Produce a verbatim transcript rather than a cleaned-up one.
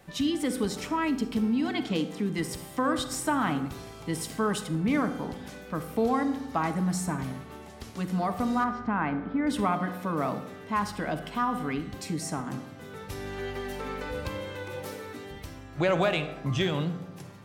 Jesus was trying to communicate through this first sign, this first miracle performed by the Messiah. With more from last time, here's Robert Furrow, pastor of Calvary, Tucson. We had a wedding in June,